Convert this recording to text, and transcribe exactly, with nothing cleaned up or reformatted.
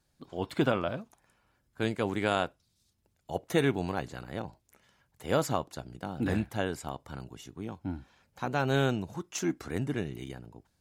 어떻게 달라요? 그러니까 우리가 업태를 보면 알잖아요. 대여 사업자입니다. 네. 렌탈 사업하는 곳이고요. 음. 타다는 호출 브랜드를 얘기하는 거고.